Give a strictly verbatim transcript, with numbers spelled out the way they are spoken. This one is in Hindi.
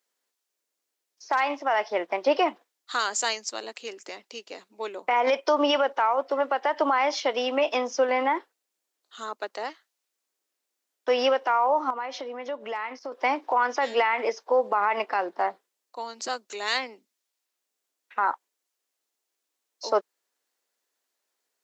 साइंस वाला खेलते हैं, ठीक है? हाँ साइंस वाला खेलते हैं, ठीक है बोलो। पहले तुम ये बताओ, तुम्हें पता है तुम्हारे शरीर में इंसुलिन है? हाँ पता है। तो ये बताओ हमारे शरीर में जो ग्लैंड्स होते हैं, कौन सा ग्लैंड इसको बाहर निकालता है? कौन सा ग्लैंड? हाँ सो